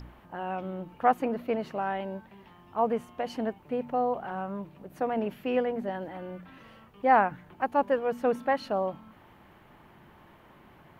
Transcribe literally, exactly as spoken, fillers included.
um, crossing the finish line, all these passionate people um, with so many feelings, and, and yeah, I thought it was so special.